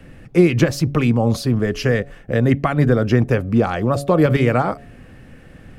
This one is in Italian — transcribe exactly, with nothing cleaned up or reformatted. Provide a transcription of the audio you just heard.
e Jesse Plemons invece eh, nei panni dell'agente F B I, una storia vera